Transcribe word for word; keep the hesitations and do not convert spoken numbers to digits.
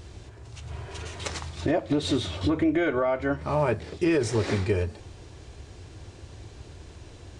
Yep, this is looking good, Roger. Oh, it is looking good.